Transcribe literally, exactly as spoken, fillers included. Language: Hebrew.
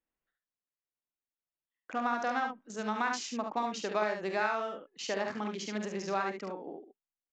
כלומר, אתה אומר, זה ממש מקום שבו האתגר של איך מרגישים את זה ויזואלית הוא...